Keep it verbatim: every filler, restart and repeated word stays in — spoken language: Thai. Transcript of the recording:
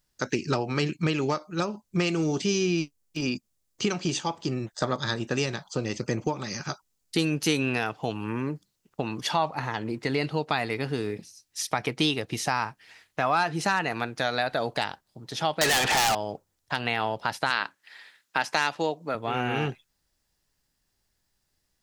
ปกติเราไม่ไม่รู้ว่าแล้วเมนูที่ที่น้องพีชอบกินสำหรับอาหารอิตาเลียนอ่ะส่วนใหญ่จะเป็นพวกไหนอะครับจริงๆอ่ะผมผมชอบอาหารอิตาเลียนทั่วไปเลยก็คือสปาเกตตี้กับพิซซ่าแต่ว่าพิซซ่าเนี่ยมันจะแล้วแต่โอกาสผมจะชอบไปทางแถวทางแนวพาสต้าพาสต้าพวกแบบว่าอืม